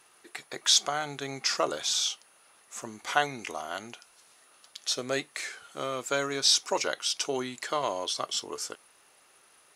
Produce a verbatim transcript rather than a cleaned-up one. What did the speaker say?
expanding trellis from Poundland to make uh, various projects, toy cars, that sort of thing.